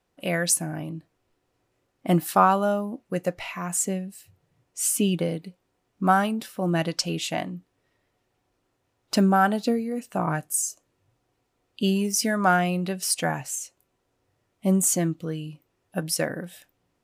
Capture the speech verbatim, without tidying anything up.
air sign and follow with a passive, seated, mindful meditation to monitor your thoughts, ease your mind of stress, and simply observe.